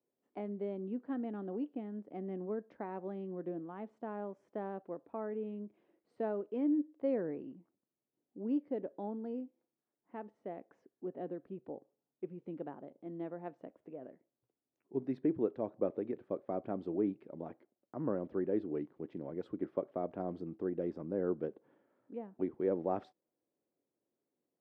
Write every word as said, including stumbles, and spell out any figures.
And then you come in on the weekends, and then we're traveling, we're doing lifestyle stuff, we're partying. So in theory, we could only have sex with other people, if you think about it, and never have sex together. Well, these people that talk about they get to fuck five times a week, I'm like, I'm around three days a week, which, you know, I guess we could fuck five times in three days I'm there, but yeah, we, we have life.